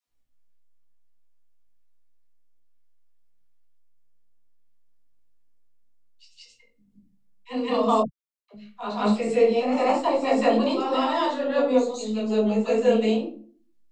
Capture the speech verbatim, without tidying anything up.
Não. Acho que seria interessante, né? Isso é bonito, né? Acho que eu já vi alguns filmes, é bem, coisa bem